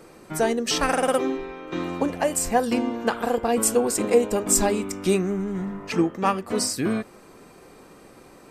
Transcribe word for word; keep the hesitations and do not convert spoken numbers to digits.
seinem Charme. Und als Herr Lindner arbeitslos in Elternzeit ging, schlug Markus Söder